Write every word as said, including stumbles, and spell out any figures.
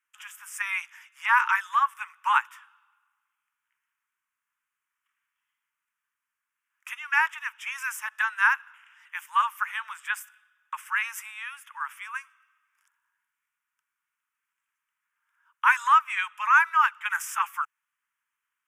Just to say, yeah, I love them, but... Can you imagine if Jesus had done that? If love for him was just a phrase he used or a feeling? I love you, but I'm not going to suffer.